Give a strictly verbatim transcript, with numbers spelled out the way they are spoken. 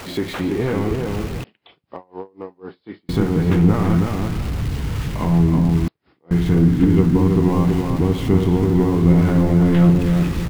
sixty M, uh, roll number sixty-seven eighty-nine. Um, like I said, these are both of my most expensive locomotives I had on the way out.